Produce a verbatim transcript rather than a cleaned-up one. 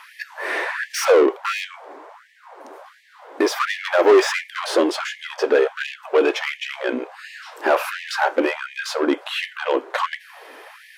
So, it's funny, I mean, I've always seen posts on social media today about the weather changing and how freeze happening, and there's a really cute little comic